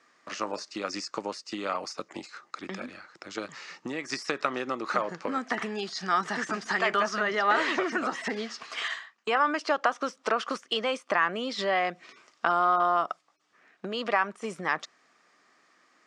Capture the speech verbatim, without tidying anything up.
maržovosti a ziskovosti a ostatných kritériách. Mm. Takže neexistuje tam jednoduchá odpoveď. No tak nič, no, tak som sa nedozvedela. Zase nič. Ja mám ešte otázku trošku z inej strany, že uh, my v rámci značky